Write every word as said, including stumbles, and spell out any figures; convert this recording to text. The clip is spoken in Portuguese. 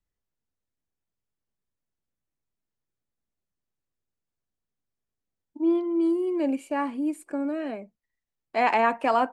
Menina, eles se arriscam, né? É, é aquela